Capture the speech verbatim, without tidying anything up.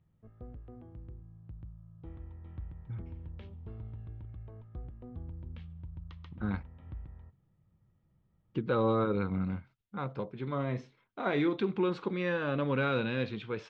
Ah, que da hora, mano. Ah, top demais. Ah, e eu tenho planos com a minha namorada, né? A gente vai